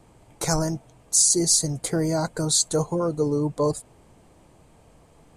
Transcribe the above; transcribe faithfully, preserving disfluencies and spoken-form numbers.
Kalentzis and Kyriakos Dohoroglou both